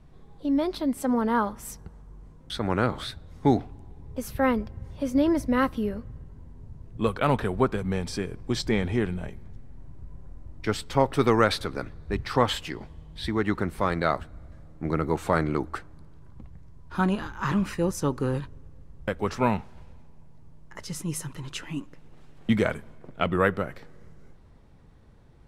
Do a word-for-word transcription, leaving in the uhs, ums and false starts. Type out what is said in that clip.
He mentioned someone else. Someone else? Who? His friend. His name is Matthew. Look, I don't care what that man said. We're staying here tonight. Just talk to the rest of them. They trust you. See what you can find out. I'm gonna go find Luke. Honey, I, I don't feel so good. Heck, what's wrong? I just need something to drink. You got it. I'll be right back.